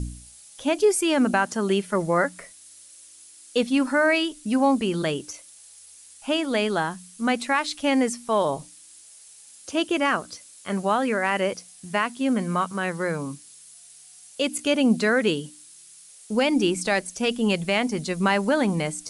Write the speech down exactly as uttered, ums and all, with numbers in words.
Can't you see I'm about to leave for work? If you hurry, you won't be late. Hey Layla, my trash can is full. Take it out, and while you're at it, vacuum and mop my room. It's getting dirty. Wendy starts taking advantage of my willingness